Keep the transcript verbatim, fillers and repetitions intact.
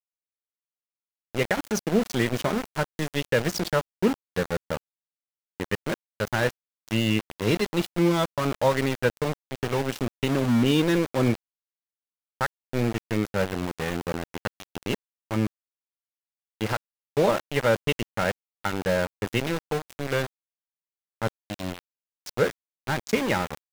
Ihr ganzes Berufsleben schon hat sie sich der Wissenschaft und der Wirtschaft gewidmet. Das heißt, sie redet nicht nur von organisationspsychologischen Phänomenen und Fakten bzw. Modellen, sondern sie hat sie gelebt und sie hat vor ihrer Tätigkeit an der Fresenius Hochschule hat sie zwölf, nein, zehn Jahre